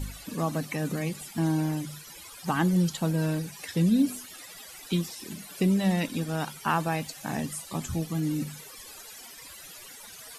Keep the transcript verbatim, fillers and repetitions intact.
Robert Galbraith. Äh, wahnsinnig tolle Krimis. Ich finde ihre Arbeit als Autorin